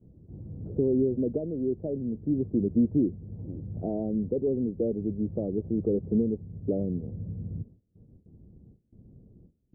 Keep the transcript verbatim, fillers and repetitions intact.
So yes, my gun we were training previously in the G two. Um, that wasn't as bad as the G five. This has got a tremendous blow in there.